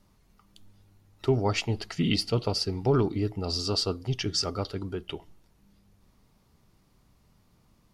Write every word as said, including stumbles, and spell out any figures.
Tu właśnie tkwi istota symbolu i jedna z zasadniczych zagadek bytu